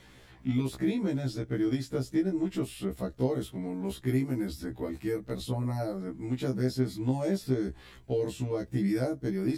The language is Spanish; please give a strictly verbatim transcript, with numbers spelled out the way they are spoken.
Los crímenes de periodistas tienen muchos eh, factores, como los crímenes de cualquier persona. Muchas veces no es eh, por su actividad periodística.